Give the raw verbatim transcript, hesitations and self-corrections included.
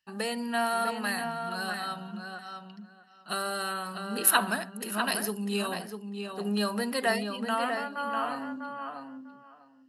bên ờ, bên mảng ờ, ờ, mỹ phẩm ấy thì nó lại dùng nhiều dùng nhiều dùng nhiều bên cái đấy thì nó nó nó